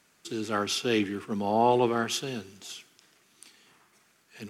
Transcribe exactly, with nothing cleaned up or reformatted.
is our Savior from all of our sins. And